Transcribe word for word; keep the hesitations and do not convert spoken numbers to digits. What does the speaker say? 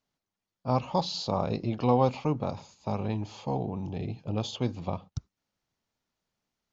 Arhosai i glywed rhywbeth ar ein ffôn ni yn y swyddfa.